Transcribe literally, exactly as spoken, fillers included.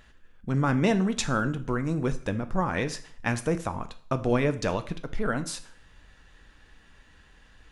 When my men returned, bringing with them a prize, as they thought, a boy of delicate appearance,